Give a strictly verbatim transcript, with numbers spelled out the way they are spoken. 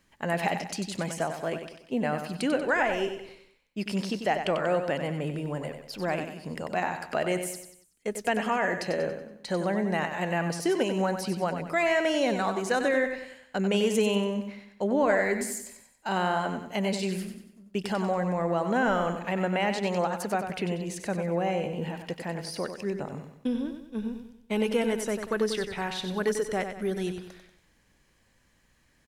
And I've had to teach myself, like, you know, if you do it right, you can keep that door open, and maybe when it's right, you can go back. But it's it's been hard to to learn that. And I'm assuming once you've won a Grammy and all these other amazing awards, um, and as you've become more and more well-known, I'm imagining lots of opportunities come your way, and you have to kind of sort through them. Mm-hmm, mm-hmm. And again, it's like, what is your passion? What is it that really